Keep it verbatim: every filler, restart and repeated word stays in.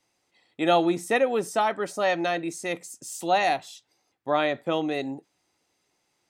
You know, we said it was CyberSlam ninety-six slash Brian Pillman